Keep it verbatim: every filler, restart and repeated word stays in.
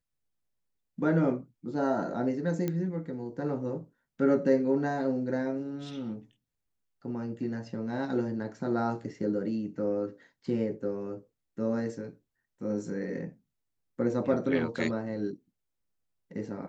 Bueno, o sea, a mí se me hace difícil porque me gustan los dos, pero tengo una, un gran como inclinación a, a los snacks salados, que si el Doritos, Cheetos, todo eso. Entonces, por esa Ok, parte me ok. gusta más el, eso.